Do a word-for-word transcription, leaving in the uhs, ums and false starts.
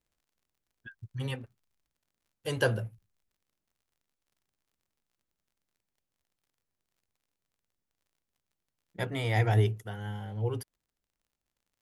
مين يبدأ؟ انت ابدأ. يا ابني عيب عليك، ده انا مولود.